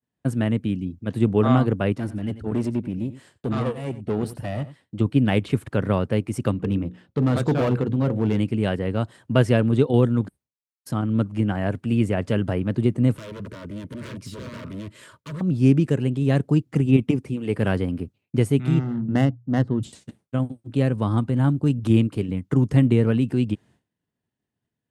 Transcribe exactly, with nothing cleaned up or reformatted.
Chance मैंने P ली, मैं तुझे बोल रहा हूँ ना, हाँ। अगर बाई चांस मैंने थोड़ी सी भी पी ली, तो हाँ। मेरा एक दोस्त है जो कि नाइट शिफ्ट कर रहा होता है किसी कंपनी में, तो मैं उसको अच्छा। कॉल कर दूंगा और वो लेने के लिए आ जाएगा। बस यार मुझे और नुकसान मत गिना यार प्लीज़ यार, चल भाई मैं तुझे इतने फायदे बता दिए, इतनी सारी चीज़ें बता दी हैं। अब हम ये भी कर लेंगे यार, कोई क्रिएटिव थीम लेकर आ जाएंगे। जैसे कि हम्म। मैं मैं सोच रहा हूँ कि यार वहाँ पे ना हम कोई गेम खेल लें, ट्रूथ एंड डेयर वाली कोई